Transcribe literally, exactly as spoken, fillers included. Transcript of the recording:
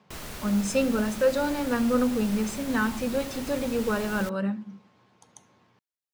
Ogni singola stagione vengono quindi assegnati due titoli di uguale valore.